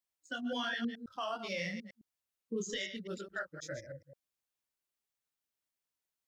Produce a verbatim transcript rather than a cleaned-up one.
someone called in who said he was a perpetrator.